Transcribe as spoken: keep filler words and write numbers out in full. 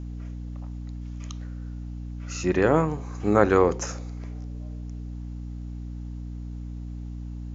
сериал налет